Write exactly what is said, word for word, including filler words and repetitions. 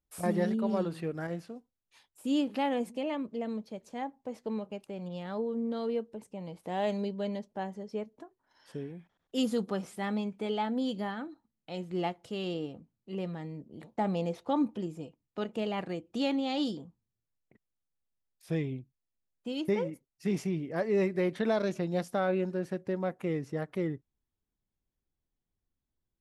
Vaya como Sí, alusión a eso. sí, claro, es que la, la muchacha pues como que tenía un novio pues que no estaba en muy buenos pasos, ¿cierto? Sí. Y supuestamente la amiga es la que le man- también es cómplice, porque la retiene ahí. Sí. ¿Sí viste? Sí, sí, sí. Ah, y De, de hecho, en la reseña estaba viendo ese tema que decía que